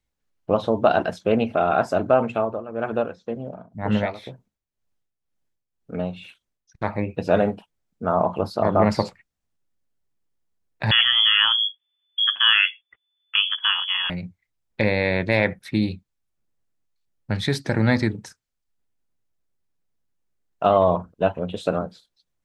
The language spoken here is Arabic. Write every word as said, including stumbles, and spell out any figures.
خلاص هو بقى الاسباني، فاسال بقى، مش هقعد اقول لك بيلعب في الدوري الاسباني يا عم واخش على طول. ماشي. ماشي. صحيح. اسال انت. لا خلاص اقعد ربنا اعطس. ستر. يعني آه لعب في مانشستر يونايتد. اه لا، في مانشستر يونايتد.